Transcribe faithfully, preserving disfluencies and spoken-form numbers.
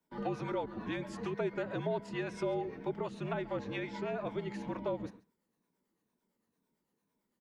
po zmroku, więc tutaj te emocje są po prostu najważniejsze, a wynik sportowy